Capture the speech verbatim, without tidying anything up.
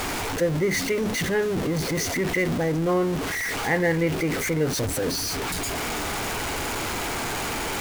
The distinction is disputed by non-analytic philosophers.